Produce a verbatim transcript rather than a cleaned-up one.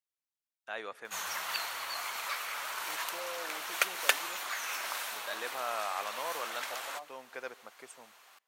ايوه فهمت. وتديهم تقليبه. بتقلبها على نار ولا انت بتحطهم كده بتمكسهم؟